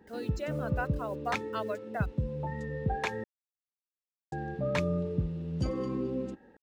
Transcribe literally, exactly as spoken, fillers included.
थंयचें म्हाका खावपाक आवडटा.